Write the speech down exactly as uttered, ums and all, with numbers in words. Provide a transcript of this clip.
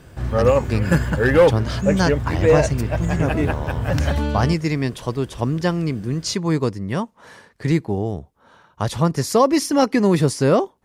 고객님, 전 한낱 알바생일 뿐이라고요. 많이 드리면 저도 점장님 눈치 보이거든요. 그리고 아 저한테 서비스 맡겨놓으셨어요?